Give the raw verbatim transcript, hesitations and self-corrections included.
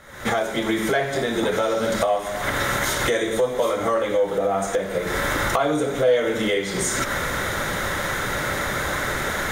has been reflected in the development of Gaelic football and hurling over the last decade. I was a player in the eighties.